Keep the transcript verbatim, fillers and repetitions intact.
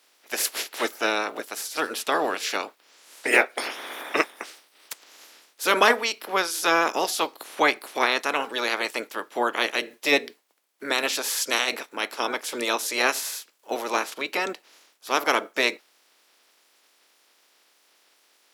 this with uh, with a certain Star Wars show. Yeah. So my week was uh, also quite quiet. I don't really have anything to report. I, I did manage to snag my comics from the L C S over last weekend, so I've got a big